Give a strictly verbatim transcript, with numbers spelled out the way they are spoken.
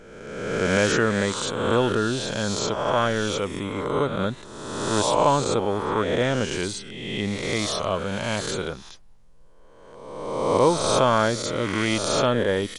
The measure makes builders and suppliers of the equipment responsible for damages in case of an accident. Both sides agreed Sunday